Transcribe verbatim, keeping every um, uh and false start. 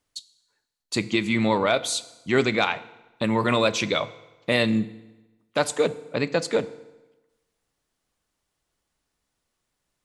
to give you more reps, you're the guy, and we're going to let you go. And that's good. I think that's good.